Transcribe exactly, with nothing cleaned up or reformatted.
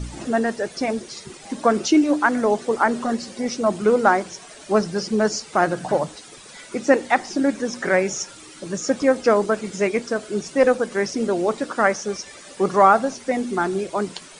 minute attempt to continue unlawful, unconstitutional blue lights was dismissed by the court. It's an absolute disgrace that the City of Joburg executive, instead of addressing the water crisis, would rather spend money on